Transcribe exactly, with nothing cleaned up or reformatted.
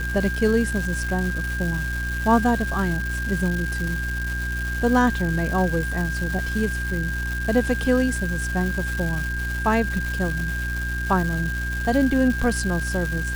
that Achilles has a strength of four, while that of Ajax is only two. The latter may always answer that he is free, that if Achilles has a strength of four, five could kill him. Finally, that in doing personal service